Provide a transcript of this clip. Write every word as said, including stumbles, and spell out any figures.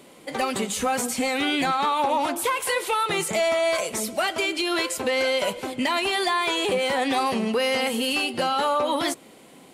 Don't you trust him? No. Texting from his ex, what did you expect? Now you're lying here knowing where he goes.